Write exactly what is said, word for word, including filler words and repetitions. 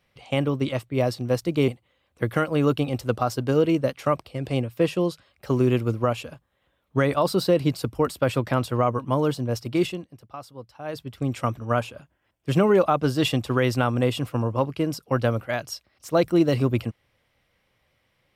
handle the F B I's investigation. They're currently looking into the possibility that Trump campaign officials colluded with Russia. Wray also said he'd support Special Counsel Robert Mueller's investigation into possible ties between Trump and Russia. There's no real opposition to Wray's nomination from Republicans or Democrats. It's likely that he'll be convicted.